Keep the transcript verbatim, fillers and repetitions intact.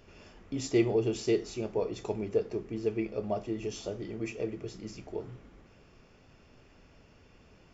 its statement also said Singapore is committed to preserving a multiracial society in which every person is equal